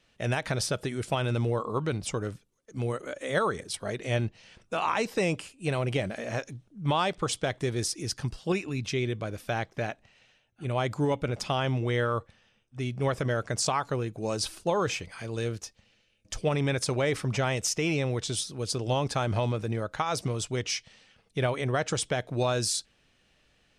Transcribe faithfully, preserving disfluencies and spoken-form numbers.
and that kind of stuff that you would find in the more urban sort of more areas, right? And I think, you know, and again, my perspective is is completely jaded by the fact that, you know, I grew up in a time where the North American Soccer League was flourishing. I lived twenty minutes away from Giant Stadium, which is was the longtime home of the New York Cosmos, which, you know, in retrospect was